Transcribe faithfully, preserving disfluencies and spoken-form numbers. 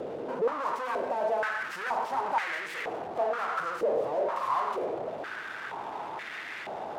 如果这样，大家只要放大人数，都要咳嗽好好久。